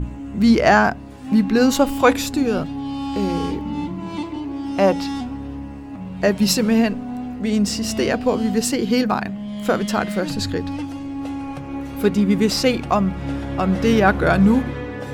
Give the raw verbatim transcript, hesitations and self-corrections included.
Vi er, vi er blevet så frygtstyret, øh, at, at vi simpelthen vi insisterer på, at vi vil se hele vejen, før vi tager det første skridt. Fordi vi vil se, om, om det, jeg gør nu,